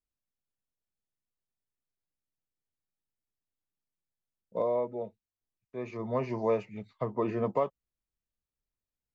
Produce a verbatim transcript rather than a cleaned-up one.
Euh, bon, je, moi, je voyage, je, je n'ai pas